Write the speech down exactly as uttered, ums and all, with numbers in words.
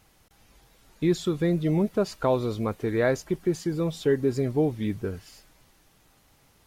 Isso vem de muitas causas materiais que precisam ser desenvolvidas.